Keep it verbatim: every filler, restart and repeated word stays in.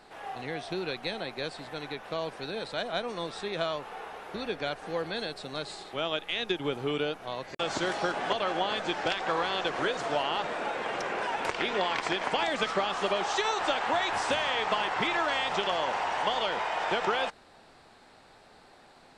And here's Huda again. I guess he's going to get called for this. I, I don't know. See how Huda got four minutes unless. Well, it ended with Huda. Oh, okay. Sir Kirk Muller winds it back around to Brisbois. He walks in, fires across the bow, shoots a great save by Peter Angelo. Muller to Brisbois.